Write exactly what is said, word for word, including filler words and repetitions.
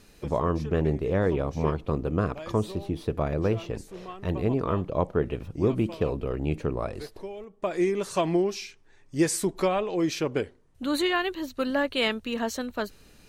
of armed men in the area marked on the map constitutes a violation, and any armed operative will be killed or neutralized. दूसरी जानिब Hezbollah के M P Hasan